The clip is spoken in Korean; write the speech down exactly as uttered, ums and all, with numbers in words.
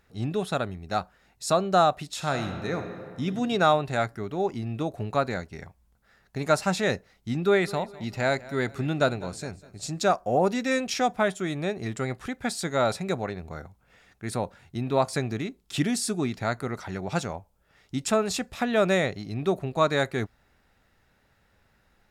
인도 사람입니다. 선다 피차이인데요. 이분이 나온 대학교도 인도 공과대학이에요. 그러니까 사실 인도에서 이 대학교에 붙는다는 것은 진짜 어디든 취업할 수 있는 일종의 프리패스가 생겨버리는 거예요. 그래서 인도 학생들이 기를 쓰고 이 대학교를 가려고 하죠. 이천십팔 년에 이 인도 공과대학교에